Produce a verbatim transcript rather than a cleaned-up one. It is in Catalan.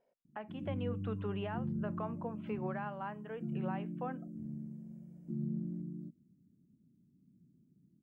Aquí teniu tutorials de com configurar l'Android i l'iPhone